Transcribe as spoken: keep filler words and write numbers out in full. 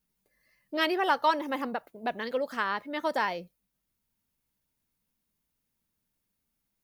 งานที่พารากอนทำไมทำแบบแบบนั้นกับลูกค้าพี่ไม่เข้าใจ